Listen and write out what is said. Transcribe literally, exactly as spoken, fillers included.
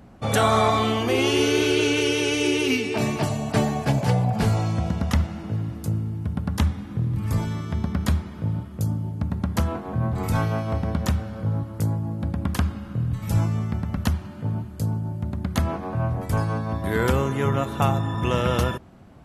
On me. Girl, you're a hot blood.